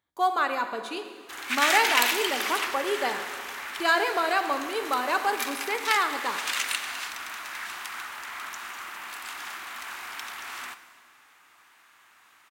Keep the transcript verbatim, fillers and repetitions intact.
ધક્કો માર્યા પછી મારા દાદી લગભગ પડી ગયા. ત્યારે મારા મમ્મી મારા પર ગુસ્સે થયા હતા.